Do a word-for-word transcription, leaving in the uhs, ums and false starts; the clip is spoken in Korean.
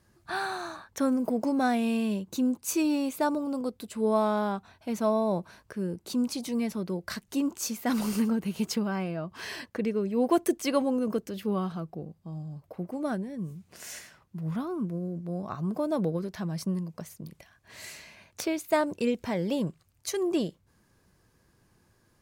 저는 고구마에 김치 싸먹는 것도 좋아해서 그 김치 중에서도 갓김치 싸먹는 거 되게 좋아해요. 그리고 요거트 찍어 먹는 것도 좋아하고 어, 고구마는 뭐랑 뭐, 뭐 아무거나 먹어도 다 맛있는 것 같습니다. 칠삼일팔 님 춘디